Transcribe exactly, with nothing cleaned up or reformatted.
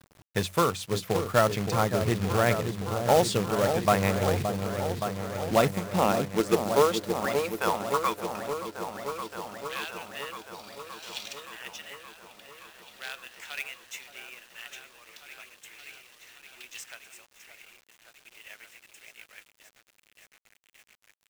His first was for Crouching Tiger, Hidden Dragon, also directed by Ang Lee. Life of Pi was the first three D film for Oakley.